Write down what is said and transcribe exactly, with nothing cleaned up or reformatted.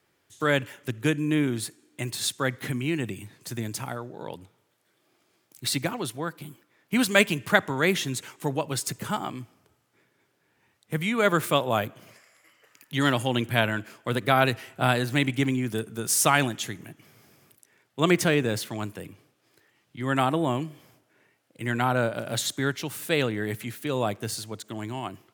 spread the good news and to spread community to the entire world. You see, God was working. He was making preparations for what was to come. Have you ever felt like you're in a holding pattern or that God uh, is maybe giving you the, the silent treatment? Well, let me tell you this for one thing. You are not alone, and you're not a, a spiritual failure if you feel like this is what's going on.